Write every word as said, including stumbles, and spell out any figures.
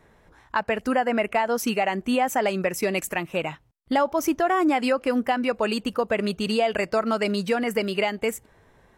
apertura de mercados y garantías a la inversión extranjera. La opositora añadió que un cambio político permitiría el retorno de millones de migrantes